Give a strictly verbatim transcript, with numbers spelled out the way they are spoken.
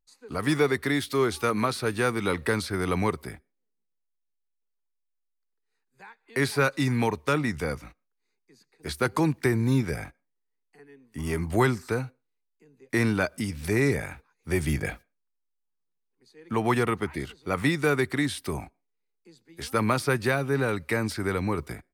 La vida de Cristo está más allá del alcance de la muerte. Esa inmortalidad está contenida y envuelta en la idea de vida. Lo voy a repetir. La vida de Cristo está más allá del alcance de la muerte.